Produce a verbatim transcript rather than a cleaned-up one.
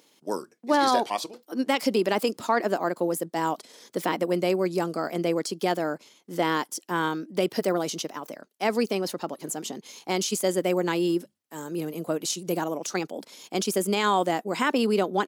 word. Is, well, is that possible? That could be, but I think part of the article was about the fact that when they were younger and they were together, that um, they put their relationship out there. Everything was for public consumption. And she says that they were naive, um, you know, in quote, she, they got a little trampled. And she says now that we're happy, we don't want